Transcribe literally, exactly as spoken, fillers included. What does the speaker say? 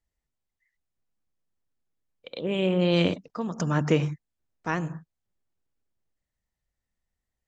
Eh, ¿cómo tomate? Pan.